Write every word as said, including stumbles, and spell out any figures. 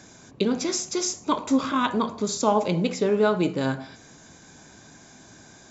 you know just just not too hard not too soft and mix very well with the